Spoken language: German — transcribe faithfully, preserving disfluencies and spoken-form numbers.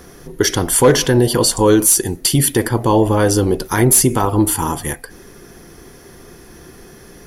bestand vollständig aus Holz in Tiefdecker-Bauweise mit einziehbarem Fahrwerk.